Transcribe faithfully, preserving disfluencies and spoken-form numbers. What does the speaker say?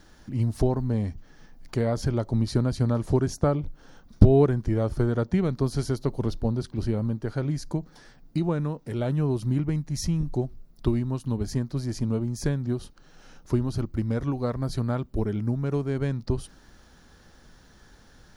informe que hace la Comisión Nacional Forestal por entidad federativa. Entonces esto corresponde exclusivamente a Jalisco. Y bueno, el año dos mil veinticinco tuvimos novecientos diecinueve incendios, fuimos el primer lugar nacional por el número de eventos.